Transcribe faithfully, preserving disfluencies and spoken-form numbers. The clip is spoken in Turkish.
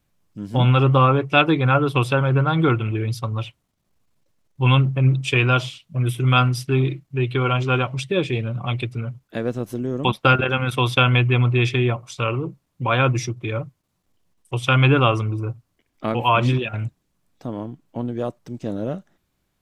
Hı hı. Onları davetlerde genelde sosyal medyadan gördüm diyor insanlar. Bunun en şeyler endüstri mühendisliğindeki öğrenciler yapmıştı ya şeyini, anketini. Evet, hatırlıyorum. Posterlere mi sosyal medya mı diye şey yapmışlardı. Bayağı düşüktü ya. Sosyal medya lazım bize. Abi O acil bir yani. tamam, onu bir attım kenara.